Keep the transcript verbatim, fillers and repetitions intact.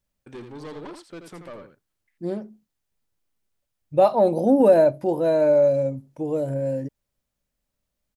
Des beaux endroits, ça peut être sympa, ouais. Hmm. Bah, en gros, euh, pour, euh, pour euh,